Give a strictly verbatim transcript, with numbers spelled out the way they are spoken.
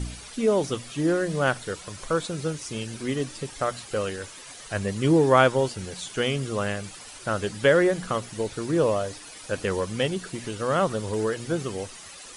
Peals of jeering laughter from persons unseen greeted Tik-Tok's failure, and the new arrivals in this strange land found it very uncomfortable to realize that there were many creatures around them who were invisible.